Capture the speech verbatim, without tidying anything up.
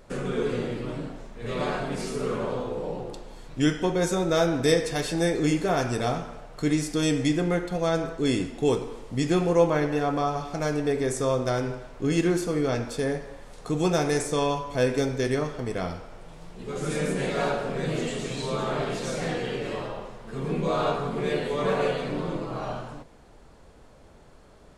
율법에서 난 내 자신의 의가 아니라 그리스도의 믿음을 통한 의, 곧 믿음으로 말미암아 하나님에게서 난 의를 소유한 채 그분 안에서 발견되려 함이라. 이것은 내가 그분의 주심과 이처를 그분과 그분의 구원을